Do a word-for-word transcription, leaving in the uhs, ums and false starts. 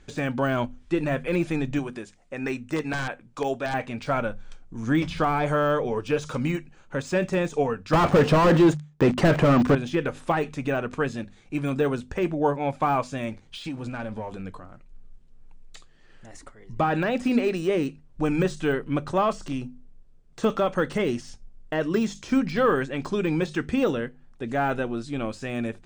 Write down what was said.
Sam Brown didn't have anything to do with this, and they did not go back and try to retry her or just commute her sentence or drop her charges. They kept her in prison. She had to fight to get out of prison, even though there was paperwork on file saying she was not involved in the crime. That's crazy. By nineteen eighty-eight, when Mister McCloskey took up her case, at least two jurors, including Mister Peeler, the guy that was, you know, saying if